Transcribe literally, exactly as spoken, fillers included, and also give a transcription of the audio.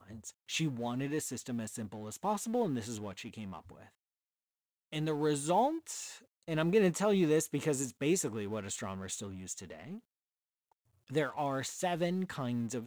lines. She wanted a system as simple as possible, and this is what she came up with. And the result, and I'm going to tell you this because it's basically what astronomers still use today, there are seven kinds of